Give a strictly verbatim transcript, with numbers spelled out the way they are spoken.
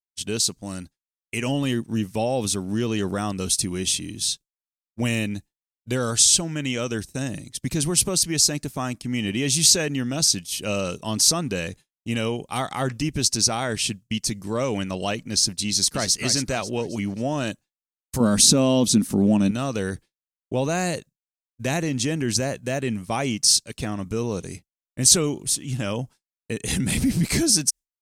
discipline, it only revolves really around those two issues when there are so many other things, because we're supposed to be a sanctifying community. As you said in your message uh, on Sunday, you know, our, our deepest desire should be to grow in the likeness of Jesus Christ. Jesus Christ Isn't that Christ, what Christ. we want for ourselves and for one another? Well, that that engenders, that that invites accountability. And so, you know, it, it maybe because it's